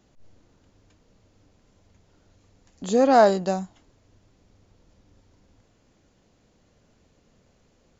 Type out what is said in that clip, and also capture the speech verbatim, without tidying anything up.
джеральда